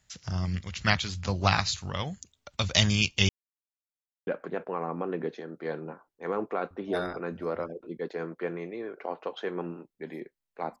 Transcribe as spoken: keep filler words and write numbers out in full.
um, which matches the last row of any A. Tidak punya pengalaman Liga Champion. Nah, memang pelatih yang nah. pernah juara Liga Champion ini cocok sih menjadi pelatih